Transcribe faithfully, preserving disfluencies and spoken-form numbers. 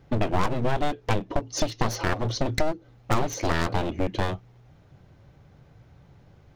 Beworben wurde, entpuppt sich das Haarwuchsmittel als Ladenhüter.